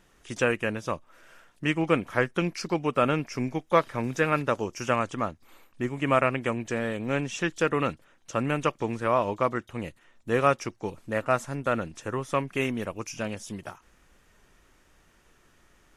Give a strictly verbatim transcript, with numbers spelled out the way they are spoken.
기자회견에서 미국은 갈등 추구보다는 중국과 경쟁한다고 주장하지만 미국이 말하는 경쟁은 실제로는 전면적 봉쇄와 억압을 통해 내가 죽고 내가 산다는 제로섬 게임이라고 주장했습니다.